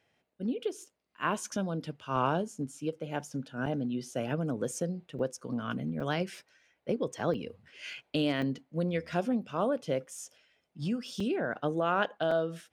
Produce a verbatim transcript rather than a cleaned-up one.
When you just ask someone to pause and see if they have some time and you say, I want to listen to what's going on in your life, they will tell you. And when you're covering politics, you hear a lot of